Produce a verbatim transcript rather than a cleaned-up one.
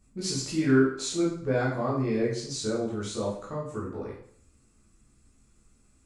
Missus Teeter slipped back on the eggs and settled herself comfortably.